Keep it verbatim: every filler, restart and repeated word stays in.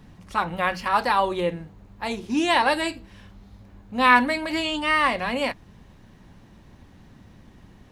สั่งงานเช้าจะเอาเย็นไอ้เหี้ยแล้วได้งานแม่งไม่ใช่ง่ายๆนะเนี่ย